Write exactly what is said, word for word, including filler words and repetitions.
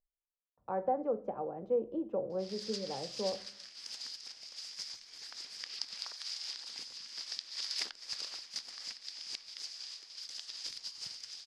而单就甲烷这一种温室气体来说，